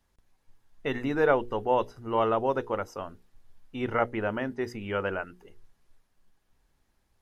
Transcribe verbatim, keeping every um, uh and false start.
El líder Autobot lo alabó de corazón, y rápidamente siguió adelante.